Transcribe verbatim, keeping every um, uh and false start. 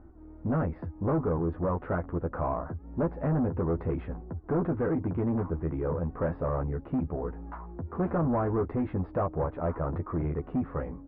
Nice, logo is well tracked with a car. Let's animate the rotation. Go to very beginning of the video and press R on your keyboard. Click on Y rotation stopwatch icon to create a keyframe.